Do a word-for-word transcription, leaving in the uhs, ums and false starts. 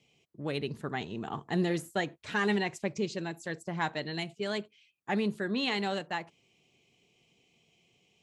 waiting for my email. And there's like kind of an expectation that starts to happen. And I feel like, I mean, for me, I know that that